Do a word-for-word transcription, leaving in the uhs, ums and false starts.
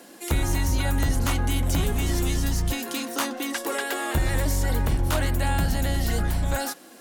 Cases, yeah, I'm just lit, the T Vs, we just kick, kick, flip it. For the line, I said it, forty thousand a shit.